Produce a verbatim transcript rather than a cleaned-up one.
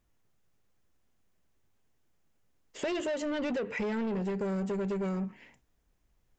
所以说现在就得培养你的这个这个这个